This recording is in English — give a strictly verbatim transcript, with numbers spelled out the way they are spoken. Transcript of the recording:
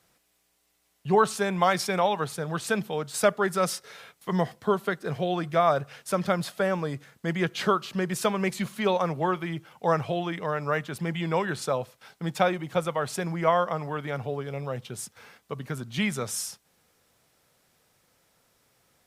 Your sin, my sin, all of our sin, we're sinful. It separates us from a perfect and holy God. Sometimes family, maybe a church, maybe someone makes you feel unworthy or unholy or unrighteous. Maybe you know yourself. Let me tell you, because of our sin, we are unworthy, unholy, and unrighteous. But because of Jesus,